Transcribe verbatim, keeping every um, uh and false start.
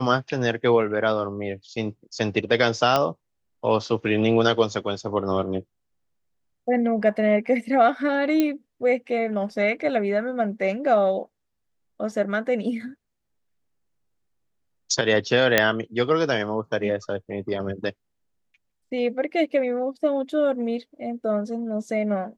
más tener que volver a dormir sin sentirte cansado o sufrir ninguna consecuencia por no dormir. Pues nunca tener que trabajar y pues que no sé, que la vida me mantenga o, o ser mantenida. Sería chévere. A mí, yo creo que también me gustaría eso, definitivamente. Sí, porque es que a mí me gusta mucho dormir, entonces no sé, no.